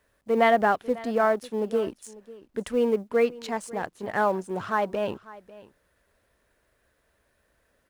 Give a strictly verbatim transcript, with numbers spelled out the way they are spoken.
They met about fifty yards from the gates, between the great chestnuts and elms and the high bank.